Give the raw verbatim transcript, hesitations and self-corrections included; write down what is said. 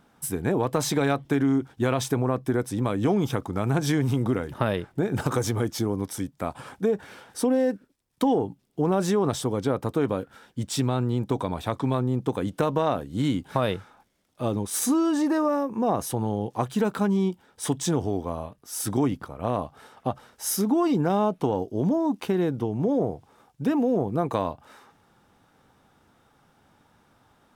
でね、私がやってるやらしてもらってるやつ今よんひゃくななじゅうにんぐらい、はいね、中島一郎のツイッターで、それと同じような人がじゃあ例えばいちまんにんとかまあひゃくまんにんとかいた場合、はい、あの数字ではまあその明らかにそっちの方がすごいから、あすごいなとは思うけれども、でもなんか